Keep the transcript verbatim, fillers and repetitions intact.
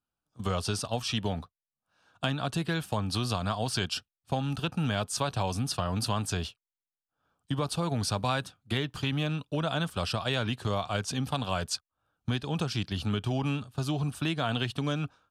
versus Aufschiebung. Ein Artikel von Susanne Aussitsch vom dritten März zweitausendzweiundzwanzig. Überzeugungsarbeit, Geldprämien oder eine Flasche Eierlikör als Impfanreiz. Mit unterschiedlichen Methoden versuchen Pflegeeinrichtungen,